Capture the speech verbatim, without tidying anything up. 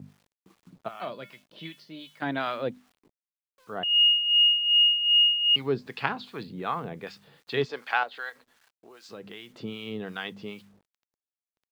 Um, oh, like a cutesy kind of like. Right. He was the cast was young, I guess. Jason Patric was like eighteen or nineteen.